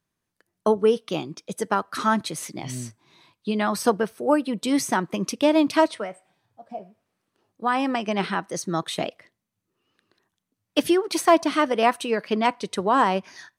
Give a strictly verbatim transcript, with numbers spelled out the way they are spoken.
awakened. It's about consciousness, mm. you know? So before you do something, to get in touch with, okay, why am I going to have this milkshake? If you decide to have it after you're connected to why,